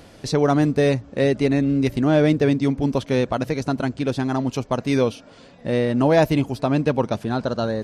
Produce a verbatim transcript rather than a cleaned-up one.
seguramente eh, tienen diecinueve, veinte, veintiún puntos, que parece que están tranquilos y han ganado muchos partidos, eh, no voy a decir injustamente porque al final trata de